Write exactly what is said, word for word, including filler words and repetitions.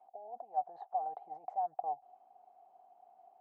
All the others followed his example.